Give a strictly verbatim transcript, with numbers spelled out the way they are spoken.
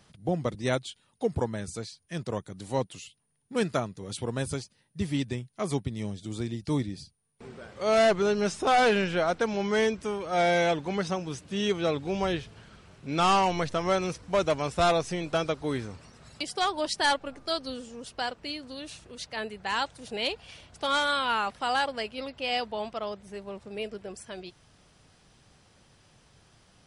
bombardeados com promessas em troca de votos. No entanto, as promessas dividem as opiniões dos eleitores. É, pelas mensagens, até o momento, é, algumas são positivas, algumas não, mas também não se pode avançar assim tanta coisa. Estou a gostar porque todos os partidos, os candidatos, né, estão a falar daquilo que é bom para o desenvolvimento de Moçambique.